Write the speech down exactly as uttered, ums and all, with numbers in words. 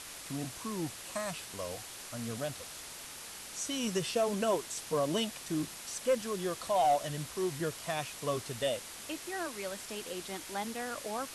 to improve cash flow on your rentals. See the show notes for a link to schedule your call and improve your cash flow today. If you're a real estate agent, lender, or